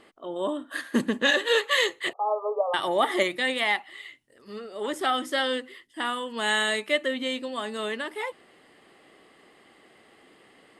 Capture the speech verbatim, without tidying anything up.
Ủa? Ê, bây giờ là ủa thiệt á ra. Ủa sao sao sao mà cái tư duy của mọi người nó khác